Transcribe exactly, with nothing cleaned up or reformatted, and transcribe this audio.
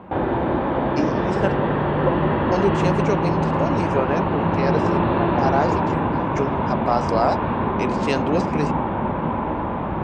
E quando tinha videogame disponível, né? Porque era assim, a garagem de, de um rapaz lá, ele tinha duas PlayStation